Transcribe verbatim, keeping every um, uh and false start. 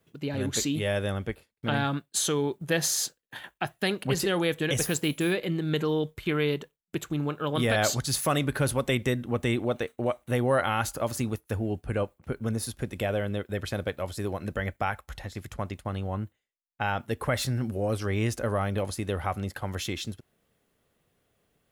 the I O C. Olympic, yeah, the Olympic. Um, so this, I think, which is their way of doing it because they do it in the middle period between Winter Olympics. Yeah, which is funny because what they did, what they, what they, what they were asked, obviously with the whole put up put, when this was put together, and they, they were saying about obviously they wanted to bring it back potentially for twenty twenty-one. Uh, the question was raised around obviously they're having these conversations